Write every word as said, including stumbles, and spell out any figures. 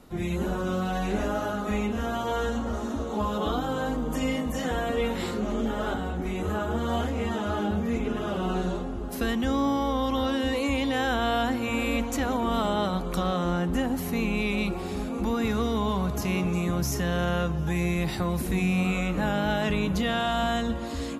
بها يا بلال وردد رحنا بها يا بلال فنور الإله توقد في بيوت يسبح فيها رجال